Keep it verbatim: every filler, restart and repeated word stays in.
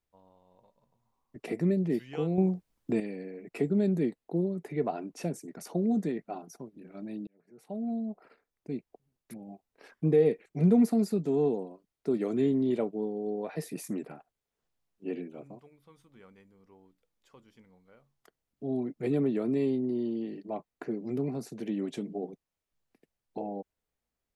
어, 개그맨도 주연, 있고, 네, 개그맨도 있고 되게 많지 않습니까? 성우도, 있- 아, 성, 연예인이라고 해서 성우도 있고, 뭐. 근데 운동선수도 또 연예인이라고 할 수 있습니다. 예를 들어서. 운동선수도 연예인으로 쳐주시는 건가요? 어, 왜냐면 연예인이 막 그 운동선수들이 요즘 뭐, 어,